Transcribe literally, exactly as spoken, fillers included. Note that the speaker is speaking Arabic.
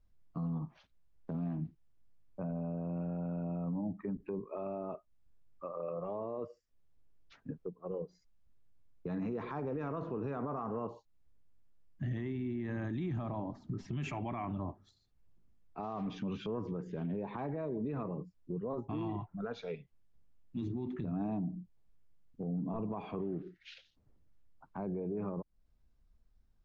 اه تمام. آه ممكن تبقى آه راس. تبقى راس. يعني هي حاجة ليها راس ولا هي عبارة عن راس؟ هي ليها راس بس مش عبارة عن راس. اه مش مش راس بس، يعني هي حاجة وليها راس والراس دي اه ملهاش عين. مظبوط كده. تمام. ومن أربع حروف. حاجة ليها راس.